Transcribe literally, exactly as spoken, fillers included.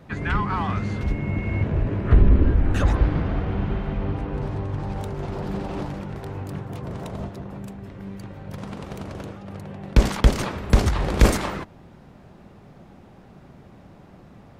Is now ours. Come on.